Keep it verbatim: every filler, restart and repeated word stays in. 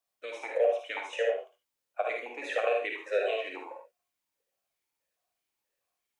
dans sa conspiration, avait compté sur l'aide des prisonniers génois.